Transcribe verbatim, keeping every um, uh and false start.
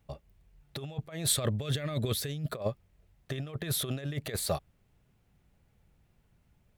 ତୁମ ପାଇଁ ସର୍ବଜାଣ ଗୋସେଇଁଙ୍କ ତିନୋଟି ସୁନେଲି କେଶ।